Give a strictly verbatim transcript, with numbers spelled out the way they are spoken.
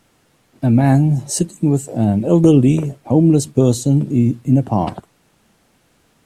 A man sitting with an elderly homeless person in a park.